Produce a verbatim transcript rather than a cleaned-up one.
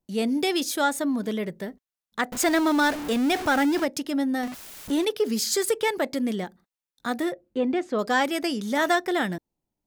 എൻറെ വിശ്വാസം മുതലെടുത്ത് അച്ഛനമ്മമാർ എന്നെ പറഞ്ഞു പറ്റിക്കുമെന്ന് എനിക്ക് വിശ്വസിക്കാൻ പറ്റുന്നില്ല. അത് എൻറെ സ്വകാര്യത ഇല്ലാതാക്കലാണ്.